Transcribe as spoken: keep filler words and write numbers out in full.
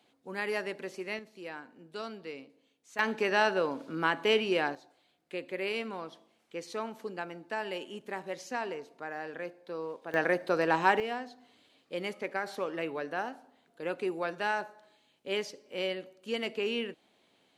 un área de presidencia donde se han quedado materias que creemos que son fundamentales y transversales para el resto, para el resto de las áreas, en este caso la igualdad. Creo que igualdad es el, tiene que ir